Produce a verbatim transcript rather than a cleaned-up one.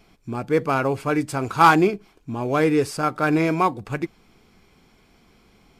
mapepala ofalitsa nkhani, mawayilesi akanema kuphatikiza